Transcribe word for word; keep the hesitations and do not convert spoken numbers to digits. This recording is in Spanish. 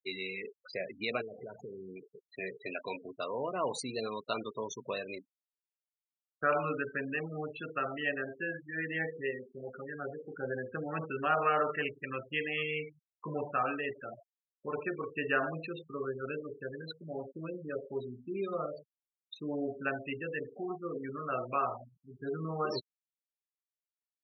eh, o sea, llevan la clase en, en la computadora o siguen anotando todo su cuadernito? Carlos, depende mucho también. Antes yo diría que como cambian las épocas, en este momento es más raro que el que no tiene como tableta. ¿Por qué? Porque ya muchos profesores lo que hacen es como suben diapositivas, su plantilla del curso y uno las baja. Entonces uno va